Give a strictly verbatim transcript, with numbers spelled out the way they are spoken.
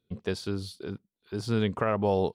This is this is an incredible